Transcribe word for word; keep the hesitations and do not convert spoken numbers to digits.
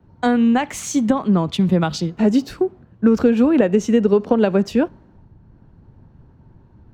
Un accident? Non, tu me fais marcher. Pas du tout. L'autre jour, il a décidé de reprendre la voiture.